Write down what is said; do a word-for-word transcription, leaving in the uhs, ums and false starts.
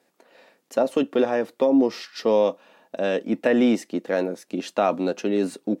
Ця суть полягає в тому, що е, італійський тренерський штаб на чолі з